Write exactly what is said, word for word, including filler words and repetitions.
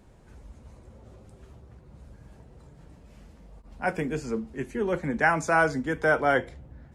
I think this is a, if you're looking to downsize and get that like